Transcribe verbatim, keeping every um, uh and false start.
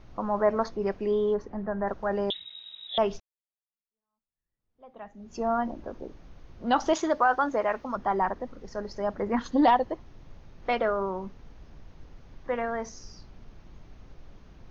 como ver los videoclips, entender cuál es la historia, la transmisión. Entonces no sé si se puede considerar como tal arte, porque solo estoy apreciando el arte, pero pero es